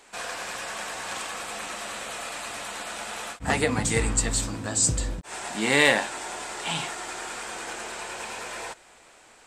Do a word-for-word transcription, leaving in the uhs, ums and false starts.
I get my dating tips from Best. Yeah. Damn.